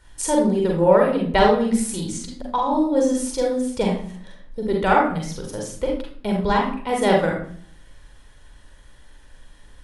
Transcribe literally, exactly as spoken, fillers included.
Suddenly the roaring and bellowing ceased, and all was as still as death, for the darkness was as thick and black as ever.